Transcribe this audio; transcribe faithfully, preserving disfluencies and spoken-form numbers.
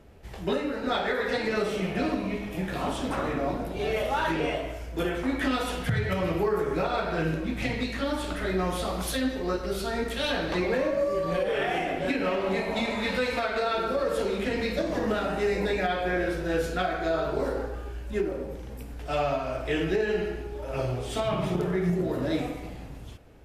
Believe it or not, everything else you do, you, you concentrate on it. Yeah, yeah. But if you concentrate on the Word of God, then you can't be concentrating on something simple at the same time. Amen? Yeah. You know, you, you, you think about God's Word, so you can't be thinking about anything out there that's, that's not God's Word. You know. Uh, and then uh, Psalms thirty-four and eight.